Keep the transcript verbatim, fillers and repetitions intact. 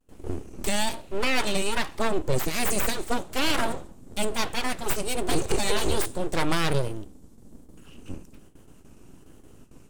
que Marley era cómplice, es decir, se enfocaron en tratar de conseguir veinte años contra Marley.